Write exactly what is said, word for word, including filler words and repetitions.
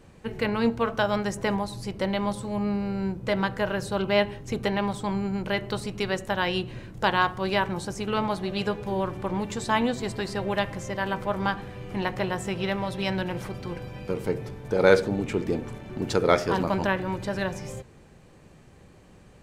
Que no importa dónde estemos, si tenemos un tema que resolver, si tenemos un reto, City va a estar ahí para apoyarnos. Así lo hemos vivido por, por muchos años y estoy segura que será la forma en la que la seguiremos viendo en el futuro. Perfecto. Te agradezco mucho el tiempo. Muchas gracias, Majo. Al contrario, muchas gracias.